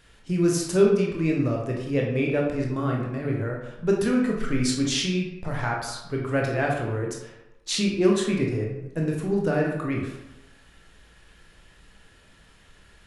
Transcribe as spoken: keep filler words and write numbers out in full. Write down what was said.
He was so deeply in love that he had made up his mind to marry her, but through a caprice which she, perhaps, regretted afterwards, she ill-treated him, and the fool died of grief.